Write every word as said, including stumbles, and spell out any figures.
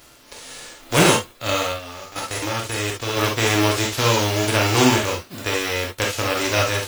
Bueno, uh, además de todo lo que hemos dicho, un gran número de personalidades